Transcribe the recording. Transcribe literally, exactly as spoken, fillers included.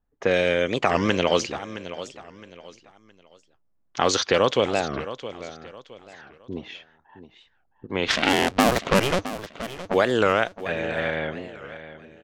مية عام من العزلة. عاوز اختيارات ولا؟ لا ماشي. ماشي. ولا آه